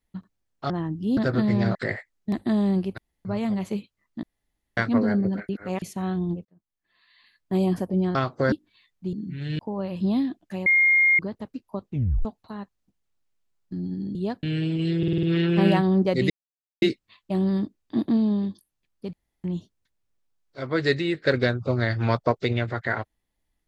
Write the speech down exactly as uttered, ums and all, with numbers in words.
lagi. Bentuknya oke. Gitu. Bayang nggak sih? Ya, ini benar-benar kayak pisang gitu. Nah yang satunya ah, lagi kue. Di kuenya kayak juga tapi coating coklat. Hmm, iya. Hmm, nah yang jadi, jadi yang mm, jadi nih. Apa jadi tergantung ya mau toppingnya pakai apa?